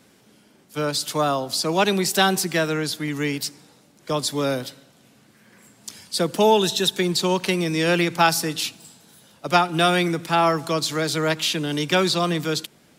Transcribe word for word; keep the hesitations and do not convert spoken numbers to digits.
verse twelve. So why don't we stand together as we read God's word? So Paul has just been talking in the earlier passage about knowing the power of God's resurrection. And he goes on in verse